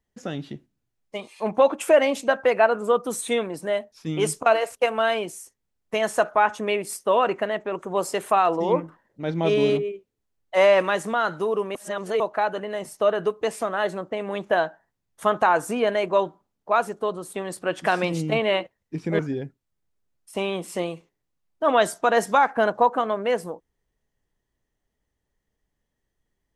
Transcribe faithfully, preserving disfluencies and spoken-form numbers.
interessante. Sim, um pouco diferente da pegada dos outros filmes, né? Sim. Esse parece que é mais... Tem essa parte meio histórica, né? Pelo que você falou. Sim, mais maduro. E é, mais maduro mesmo. Aí focado ali na história do personagem. Não tem muita fantasia, né? Igual quase todos os filmes praticamente sim. tem, né? E cinesia. Sim, sim. Não, mas parece bacana. Qual que é o nome mesmo?